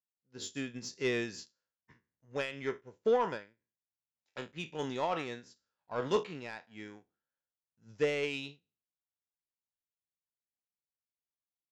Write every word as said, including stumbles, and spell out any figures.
the students is when you're performing and people in the audience are looking at you, they